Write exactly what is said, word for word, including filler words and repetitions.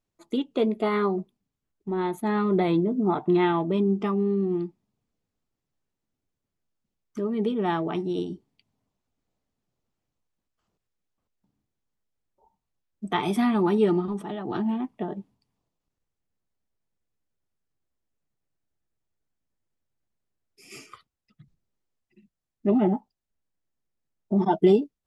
tít trên cao mà sao đầy nước ngọt ngào bên trong. Đố mình biết là quả gì? Tại sao là quả dừa mà không phải là quả khác trời? Đúng rồi đó, cũng hợp lý.